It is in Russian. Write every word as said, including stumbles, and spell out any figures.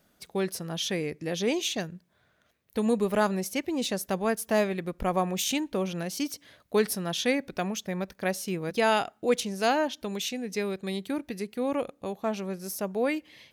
кольца на шее для женщин, то мы бы в равной степени сейчас с тобой отстаивали бы права мужчин тоже носить кольца на шее, потому что им это красиво. Я очень за, что мужчины делают маникюр, педикюр, ухаживают за собой